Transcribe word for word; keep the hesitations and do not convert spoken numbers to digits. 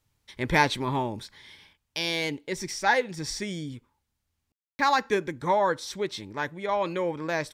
and Patrick Mahomes. And it's exciting to see kind of like the, the guard switching. Like we all know over the last